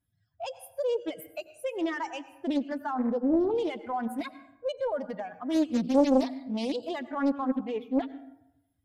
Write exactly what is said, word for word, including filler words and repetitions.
X three plus X എങ്ങനെയാണ് X three plus ആവുന്നത് മൂന്ന് ഇലക്ട്രോൺസിന് വിട്ടുകൊടുത്തിട്ടാണ്. അപ്പൊ ഈ ഇതിന്റെ മെയിൻ ഇലക്ട്രോണിക് കോൺഫിഗറേഷൻ